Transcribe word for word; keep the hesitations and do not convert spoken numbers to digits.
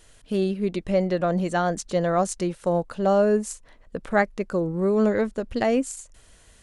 He who depended on his aunt's generosity for clothes, the practical ruler of the place,